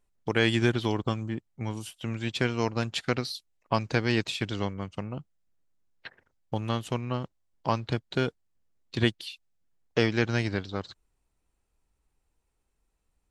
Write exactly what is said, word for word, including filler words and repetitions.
Buraya gideriz, oradan bir muz sütümüzü içeriz, oradan çıkarız. Antep'e yetişiriz ondan sonra. Ondan sonra Antep'te direkt evlerine gideriz artık.